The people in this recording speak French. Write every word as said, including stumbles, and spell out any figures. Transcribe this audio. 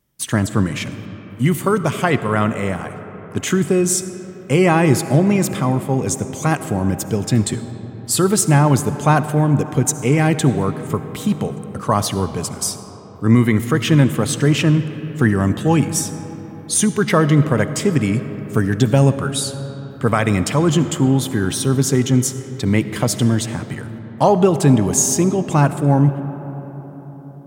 Transformation. You've heard the hype around A I. The truth is, A I is only as powerful as the platform it's built into. ServiceNow is the platform that puts A I to work for people across your business, removing friction and frustration for your employees, supercharging productivity for your developers, providing intelligent tools for your service agents to make customers happier, all built into a single platform